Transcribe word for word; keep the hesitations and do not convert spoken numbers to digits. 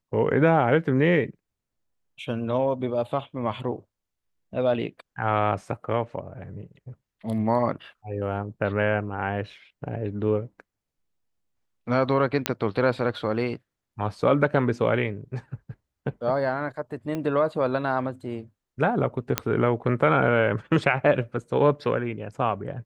هو ايه ده؟ عرفت منين؟ عشان هو بيبقى فحم محروق. عيب عليك. اه، الثقافة يعني. امال. ايوه يا عم، تمام، عاش عاش دورك. لا، دورك انت أنت قلت لي اسالك سؤالين. ما السؤال ده كان بسؤالين. اه يعني انا خدت اتنين دلوقتي ولا انا عملت ايه؟ لا، لو كنت لو كنت انا مش عارف، بس هو بسؤالين يعني صعب يعني.